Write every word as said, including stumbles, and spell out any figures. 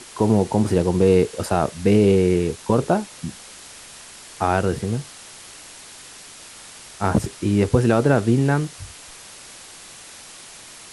¿Cómo, cómo sería con B? O sea, B corta. A ver, decime. Ah, sí, y después de la otra, Vinland.